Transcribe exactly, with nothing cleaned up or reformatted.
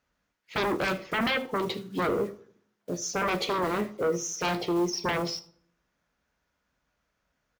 From, uh, from my point of view, the Sonatina is Satie's most